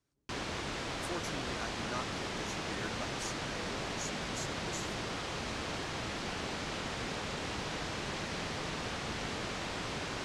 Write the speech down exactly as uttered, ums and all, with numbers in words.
Fortunately, I do not think this weird about the secret service.